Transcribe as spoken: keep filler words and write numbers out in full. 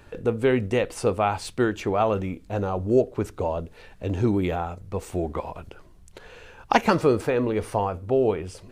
the very depths of our spirituality and our walk with God and who we are before God. I come from a family of five boys,